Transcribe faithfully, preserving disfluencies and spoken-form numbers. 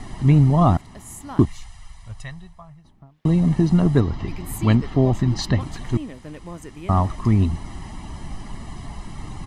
Meanwhile, Bush, attended by his family and his nobility, went forth in state to the Queen.